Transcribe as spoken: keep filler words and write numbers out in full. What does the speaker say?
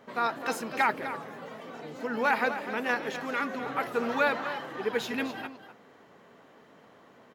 قسم كعكة، كل واحد معناها شكون عنده أكثر نواب اللي باش يلم